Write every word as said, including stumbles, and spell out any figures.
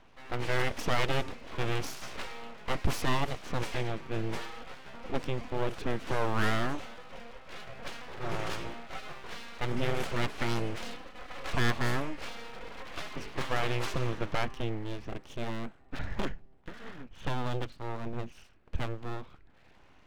I'm very excited for this episode. It's something I've been looking forward to for a while. Um, I'm here with my friend Taha. He's providing some of the backing music here. So wonderful in his tempo.